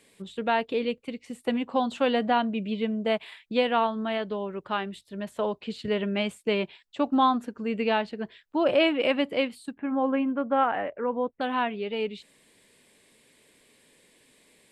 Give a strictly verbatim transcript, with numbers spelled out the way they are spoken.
Belki elektrik sistemini kontrol eden bir birimde yer almaya doğru kaymıştır. Mesela o kişilerin mesleği çok mantıklıydı gerçekten. Bu ev, evet, ev süpürme olayında da e, robotlar her yere erişiyor.